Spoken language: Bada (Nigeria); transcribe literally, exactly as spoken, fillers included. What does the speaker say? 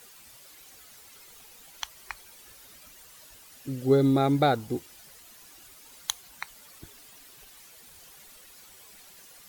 Gwemambadu